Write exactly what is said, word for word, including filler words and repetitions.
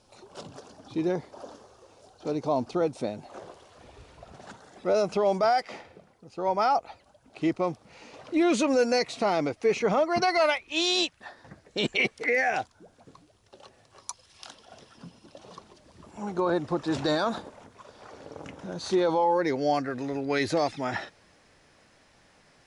See there? That's what they call them, thread fin. Rather than throw them back, or throw them out, keep them. Use them the next time. If fish are hungry, they're gonna eat. Yeah. Let me go ahead and put this down. I see I've already wandered a little ways off my